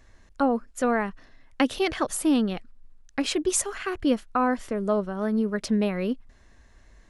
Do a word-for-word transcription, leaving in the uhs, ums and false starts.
Oh, Zora, I can't help saying it. I should be so happy if Arthur Lovell and you were to marry.